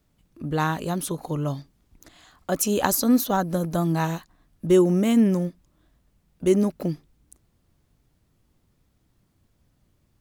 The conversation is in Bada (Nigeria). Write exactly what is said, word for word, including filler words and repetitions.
bla yam so kolo oti ason swa dondonga be umenu be nuku